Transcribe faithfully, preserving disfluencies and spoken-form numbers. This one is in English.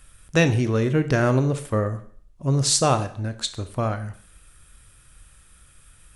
Then he laid her down on the fur on the sod next to the fire.